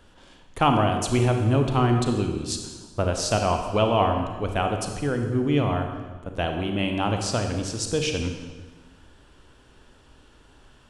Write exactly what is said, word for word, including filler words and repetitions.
Comrades, we have no time to lose. Let us set off well armed, without its appearing who we are, but that we may not excite any suspicion,